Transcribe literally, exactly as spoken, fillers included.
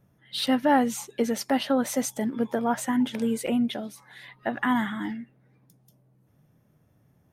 Chavez is a special assistant with the Los Angeles Angels of Anaheim.